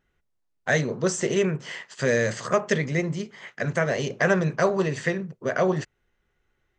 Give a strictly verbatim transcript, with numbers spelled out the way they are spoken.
ايوه بص ايه، في في خط رجلين دي، انا بتاع ده ايه، انا من اول الفيلم، اول